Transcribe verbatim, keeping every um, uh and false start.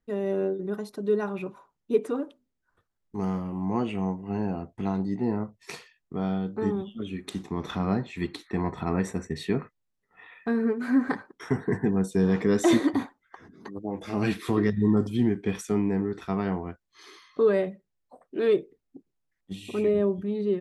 euh, le reste de l'argent. Et toi? Bah, moi, j'ai en vrai euh, plein d'idées, hein. Bah, déjà, Hum, je quitte mon travail. Je vais quitter mon travail, ça c'est sûr. hum. Bah, c'est la classique. On travaille pour gagner notre vie, mais personne n'aime le travail en vrai. Ouais, oui, on Je, est obligé.